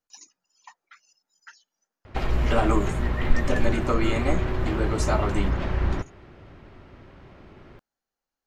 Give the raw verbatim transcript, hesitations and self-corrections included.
La luz. El ternerito viene y luego se arrodilla.